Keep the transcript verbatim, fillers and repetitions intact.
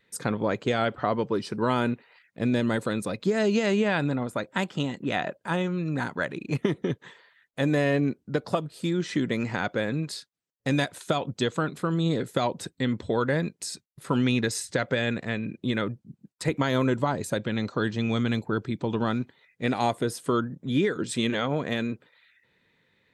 it's kind of like, yeah, I probably should run. And then my friend's like, yeah, yeah, yeah. And then I was like, I can't yet. I'm not ready. And then the Club Q shooting happened. And that felt different for me. It felt important for me to step in and, you know, take my own advice. I'd been encouraging women and queer people to run in office for years, you know, and